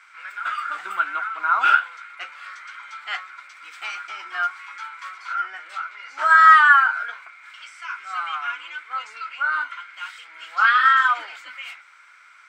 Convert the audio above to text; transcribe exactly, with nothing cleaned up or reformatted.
Do manok po now? No. Wow! Wow!